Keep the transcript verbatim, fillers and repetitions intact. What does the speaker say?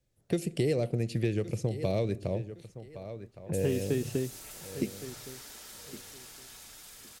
Que eu fiquei lá quando a gente viajou pra São Paulo e tal. Sei, sei, sei.